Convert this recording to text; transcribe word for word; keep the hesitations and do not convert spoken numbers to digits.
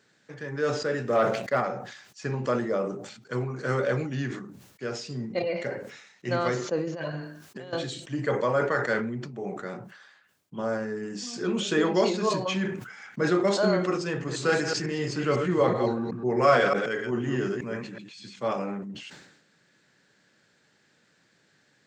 Entender a série Dark, cara, você não tá ligado. É um, é, é um livro, que é assim, é. Cara, ele Nossa, vai, bizarro. Ele te explica pra lá e pra cá, é muito bom, cara. Mas, eu não sei, eu gosto desse tipo, mas eu gosto também, por exemplo, série de cinema, você já viu a Goliath, é Goliath, né, que, que se fala, né?